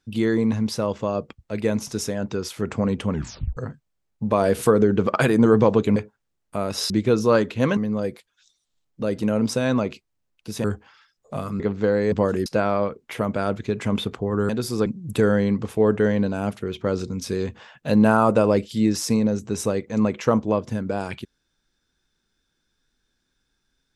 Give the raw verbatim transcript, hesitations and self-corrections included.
gearing himself up against DeSantis for twenty twenty-four by further dividing the Republican uh because like him, I mean like like you know what I'm saying, like DeSantis, um like a very party stout Trump advocate, Trump supporter, and this was like during before during and after his presidency, and now that like he is seen as this like, and like Trump loved him back.